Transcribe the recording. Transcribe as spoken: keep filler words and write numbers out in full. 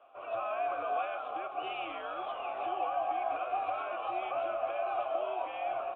Time in the last fifty years, two unbeaten untied teams have been in the bowl game.